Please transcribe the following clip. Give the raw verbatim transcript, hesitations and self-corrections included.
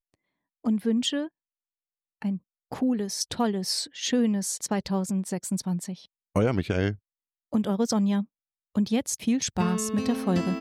und wünsche ein cooles, tolles, schönes zweitausendsechsundzwanzig. Euer Michael. Und eure Sonja. Und jetzt viel Spaß mit der Folge.